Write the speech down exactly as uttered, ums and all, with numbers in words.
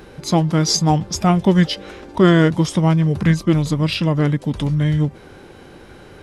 s Vesnom Stanković, koja je gostovanjem u Brisbaneu završila veliku turneju.